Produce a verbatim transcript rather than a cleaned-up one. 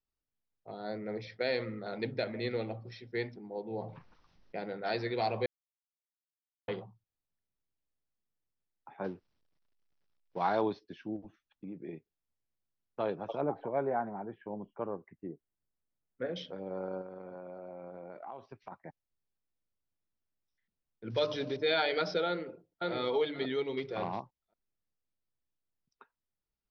انا مش فاهم نبدا منين ولا نخش فين في الموضوع. يعني انا عايز اجيب عربيه. حلو. وعاوز تشوف تجيب ايه؟ طيب هسألك سؤال يعني معلش هو متكرر كتير. ماشي. آه... عاوز تدفع كام؟ البادجت بتاعي مثلا اقول مليون ومئة الف. اه